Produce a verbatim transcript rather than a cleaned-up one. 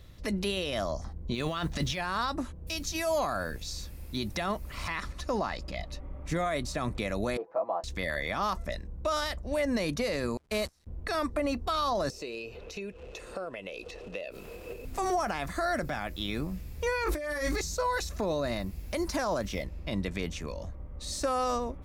the deal. You want the job? It's yours. You don't have to like it. Droids don't get away from us very often, but when they do, it's company policy to terminate them. From what I've heard about you, you're a very resourceful and intelligent individual. So,